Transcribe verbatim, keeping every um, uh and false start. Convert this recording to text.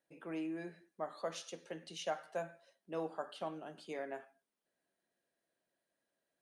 gríomhú mar choiste priontaí seachta nó thar cionn an Chéarna.